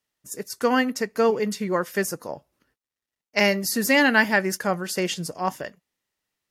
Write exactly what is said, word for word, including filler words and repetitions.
It's going to go into your physical. And Suzanne and I have these conversations often.